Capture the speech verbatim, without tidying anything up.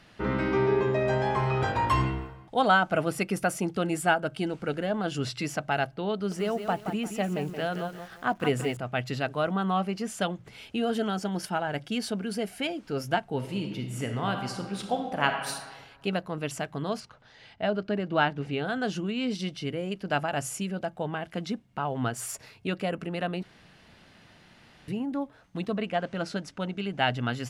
Olá, para você que está sintonizado aqui no programa Justiça para Todos, eu, eu Patrícia Armentano, apresento a partir de agora uma nova edição. E hoje nós vamos falar aqui sobre os efeitos da covid dezenove sobre os contratos. Quem vai conversar conosco é o doutor Eduardo Viana, juiz de direito da Vara Civil da Comarca de Palmas. E eu quero primeiramente... Vindo, muito obrigada pela sua disponibilidade, magistrado.